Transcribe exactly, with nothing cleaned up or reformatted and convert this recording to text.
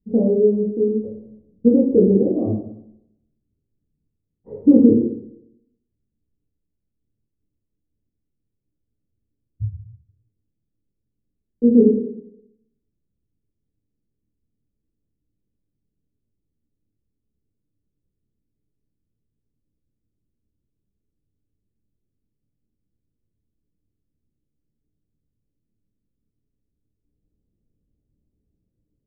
Söylüyor musun? Grup dedin ama. Hı hı.